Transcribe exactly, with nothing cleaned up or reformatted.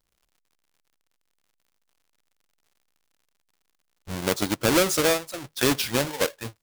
음, 맞아. 그 밸런스가 항상 제일 중요한 것 같아.